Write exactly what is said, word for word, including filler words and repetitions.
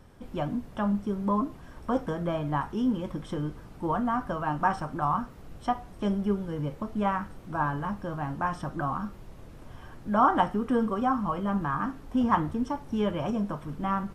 dẫn trong chương bốn với tựa đề là Ý nghĩa thực sự của lá cờ vàng ba sọc đỏ, sách Chân dung người Việt quốc gia và lá cờ vàng ba sọc đỏ. Đó là chủ trương của Giáo hội La Mã thi hành chính sách chia rẽ dân tộc Việt Nam